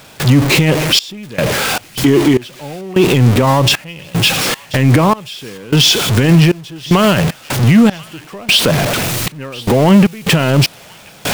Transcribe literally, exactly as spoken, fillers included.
You can't see that. It is only in God's hands. And God says, vengeance is mine. You have to trust that. There are going to be times